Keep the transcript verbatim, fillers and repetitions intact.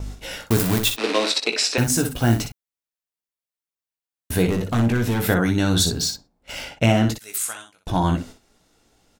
with which the most extensive plantations invaded under their very noses, and they frowned upon